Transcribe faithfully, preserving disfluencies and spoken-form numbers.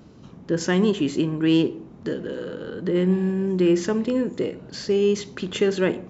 the signage is in red the the then there is something that says peaches right